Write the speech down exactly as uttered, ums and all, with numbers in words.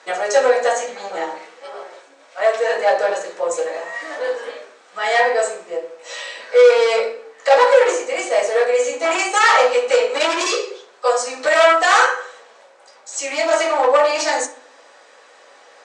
Aprovechando que está Silvina. Ahora estoy a todos los sponsors acá. Miami Gossip Girl. Eh, capaz que no les interesa eso. Lo que les interesa es que esté Mary con su impronta, sirviéndose como Bonnie ella en